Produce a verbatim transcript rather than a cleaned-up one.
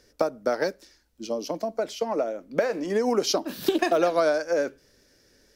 Pas de Barrett. J'entends pas le chant, là. Ben, il est où, le chant? Alors, euh, euh,